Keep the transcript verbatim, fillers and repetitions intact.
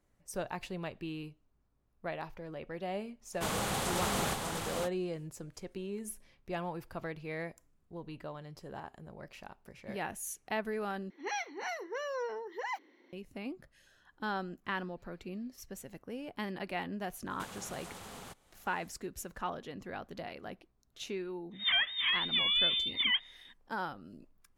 So it actually might be right after Labor Day. So if we want some accountability and some tippies beyond what we've covered here, we'll be going into that in the workshop for sure. Yes, everyone. They think um, animal protein specifically. And again, that's not just like five scoops of collagen throughout the day. Like chew animal protein. Um,